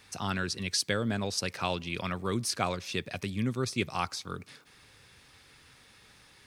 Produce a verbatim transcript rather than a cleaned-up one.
honors in experimental psychology on a Rhodes Scholarship at the University of Oxford.